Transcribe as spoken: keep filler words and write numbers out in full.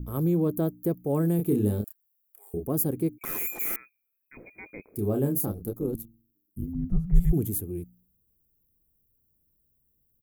आमी वतात त्या पोरण्या किल्ल्यांत पळोवपा सारकें दिवाल्यान सांगतकच उमेदच गेली म्हजी सगळी.